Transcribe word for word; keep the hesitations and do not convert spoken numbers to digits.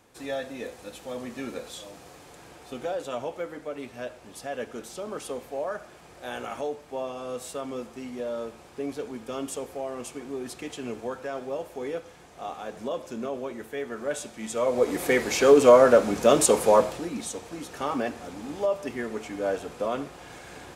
That's the idea. That's why we do this. So guys, I hope everybody ha has had a good summer so far, and I hope uh, some of the uh, things that we've done so far on Sweet Willie's Kitchen have worked out well for you. Uh, I'd love to know what your favorite recipes are, what your favorite shows are that we've done so far. Please, so please comment. I'd love to hear what you guys have done.